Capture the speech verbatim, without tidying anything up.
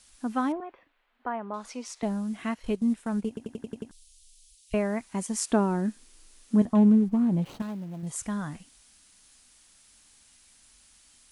A violet by a mossy stone, half hidden from the fair as a star, when only one is shining in the sky.